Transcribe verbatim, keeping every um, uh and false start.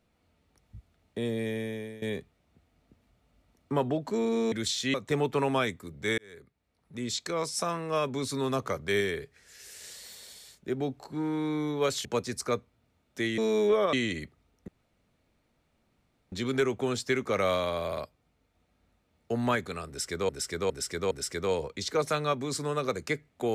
えー、まあ僕いるし、手元のマイクで、で、石川さんがブースの中で、で、僕はシュパチ使っている。僕は自分で録音してるから、オンマイクなんですけど、ですけど、ですけど、ですけど、石川さんがブースの中で結構